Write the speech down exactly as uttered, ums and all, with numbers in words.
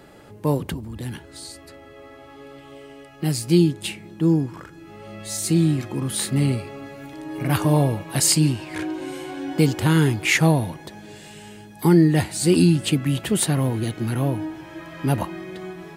با تو بودن است. نزدیک دور، سیر گرسنه، رها اسیر، دلتنگ شاد، آن لحظه ای که بی تو سرآید مرا مباد.